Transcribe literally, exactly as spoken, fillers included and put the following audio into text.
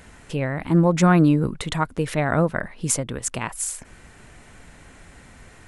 here and we'll join you to talk the affair over, he said to his guests.